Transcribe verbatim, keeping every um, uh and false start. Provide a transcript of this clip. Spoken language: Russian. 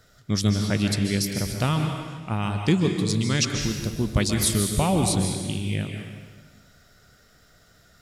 Нужно находить инвесторов там, а ты вот занимаешь какую-то такую позицию паузы и